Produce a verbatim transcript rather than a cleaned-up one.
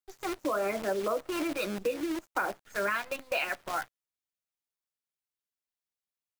employers are located in business parks surrounding the airport.